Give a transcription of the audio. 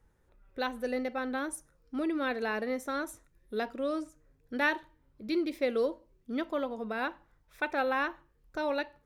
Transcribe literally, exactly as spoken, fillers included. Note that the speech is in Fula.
Place de l'Indépendance, Monument de la Renaissance, Lac Rose, Ndar, Dindi Felo, Niokolo-Koba, Fatala, Kaolack